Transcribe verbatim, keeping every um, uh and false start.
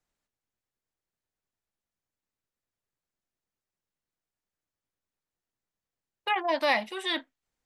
对对对，就是